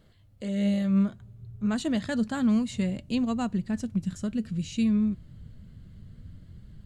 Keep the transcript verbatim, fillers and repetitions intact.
מה שמייחד אותנו, שאם רוב האפליקציות מתייחסות לכבישים,